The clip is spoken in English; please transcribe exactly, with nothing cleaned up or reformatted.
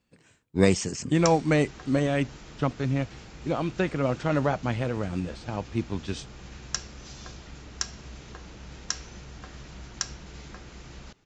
racism. You know, may may I jump in here? You know, I'm thinking about trying to wrap my head around this, how people just